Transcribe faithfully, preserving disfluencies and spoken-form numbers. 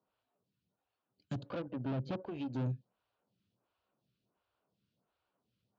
Открой библиотеку видео.